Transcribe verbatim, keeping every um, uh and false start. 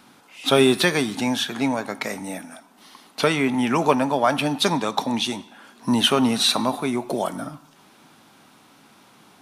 所以这个已经是另外一个概念了。所以你如果能够完全证得空性，你说你什么会有果呢？